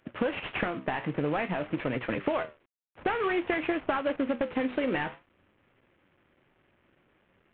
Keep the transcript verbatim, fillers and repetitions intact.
pushed Trump back into the White House in twenty twenty-four. Some researchers saw this as a potentially massive